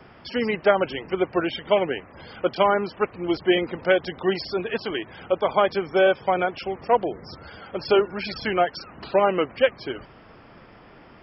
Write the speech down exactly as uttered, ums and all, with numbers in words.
Extremely damaging for the British economy. At times, Britain was being compared to Greece and Italy at the height of their financial troubles. And so Rishi Sunak's prime objective